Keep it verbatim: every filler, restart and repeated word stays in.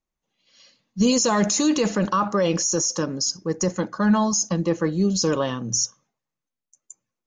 These are two different operating systems with different kernels and different userlands.